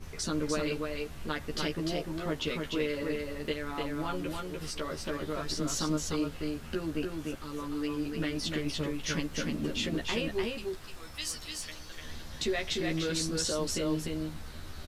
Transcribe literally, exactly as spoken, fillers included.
underway, like the Take a Walk project, where there are wonderful historic photographs, and some of the buildings along the main street of Trentham, which enable people who visit to actually immerse themselves in